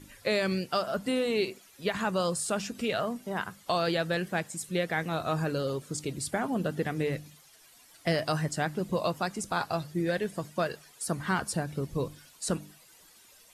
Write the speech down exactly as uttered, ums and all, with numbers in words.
Øhm, og, og det, jeg har været så chokeret, ja. Og jeg valgte faktisk flere gange at have lavet forskellige spørgerunder, det der med at, at have tørklæde på, og faktisk bare at høre det fra folk, som har tørklæde på, som